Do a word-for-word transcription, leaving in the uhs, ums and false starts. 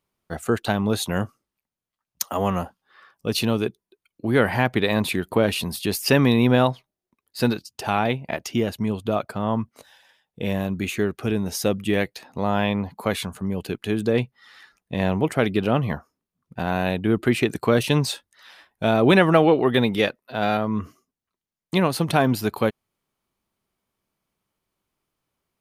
a first-time listener, I want to let you know that we are happy to answer your questions. Just send me an email. Send it to Ty at t s mules dot com, and be sure to put in the subject line question for Mule Tip Tuesday, and we'll try to get it on here. I do appreciate the questions. Uh, we never know what we're going to get. Um, you know, sometimes the question